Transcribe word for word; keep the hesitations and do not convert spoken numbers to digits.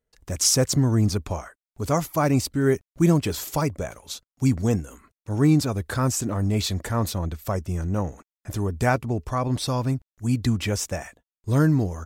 that sets Marines apart. With our fighting spirit, we don't just fight battles, we win them. Marines are the constant our nation counts on to fight the unknown. And through adaptable problem solving, we do just that. Learn more